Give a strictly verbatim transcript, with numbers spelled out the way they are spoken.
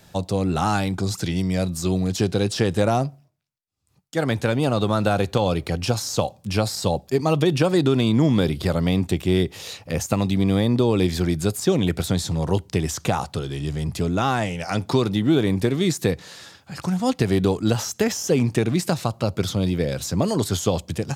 online, con StreamYard, Zoom, eccetera, eccetera. Chiaramente la mia è una domanda retorica, già so, già so, eh, ma già vedo nei numeri chiaramente che eh, stanno diminuendo le visualizzazioni, le persone si sono rotte le scatole degli eventi online, ancora di più delle interviste. Alcune volte vedo la stessa intervista fatta da persone diverse, ma non lo stesso ospite, la